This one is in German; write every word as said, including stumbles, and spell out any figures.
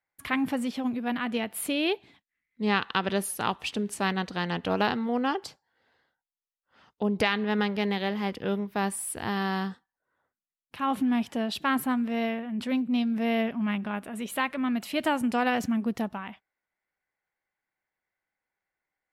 Krankenversicherung über ein A D A C. Ja, aber das ist auch bestimmt zweihundert, dreihundert Dollar im Monat. Und dann, wenn man generell halt irgendwas äh, kaufen möchte, Spaß haben will, einen Drink nehmen will, oh mein Gott. Also ich sage immer, mit viertausend Dollar ist man gut dabei.